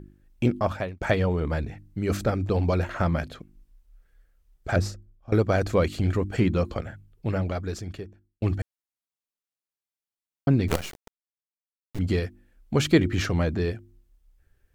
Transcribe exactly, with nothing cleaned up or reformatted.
این آخرین پیام منه. میفتم دنبال همتون. پس حالا باید وایکینگ رو پیدا کنن. اونم قبل از اینکه اون پیدا نگاش میگه مشکلی پیش اومده؟